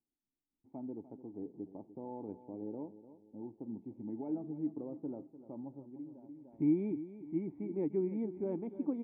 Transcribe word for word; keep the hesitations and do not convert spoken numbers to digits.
Fan de los tacos de, de pastor, de suadero, me gustan muchísimo. Igual no sé si probaste las famosas gringas. Sí, sí, sí, mira, yo viví en Ciudad de México y